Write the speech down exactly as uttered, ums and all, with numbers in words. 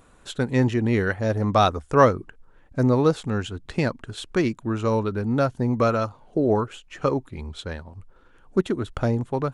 An engineer had him by the throat, and the listener's attempt to speak resulted in nothing but a hoarse, choking sound, which it was painful to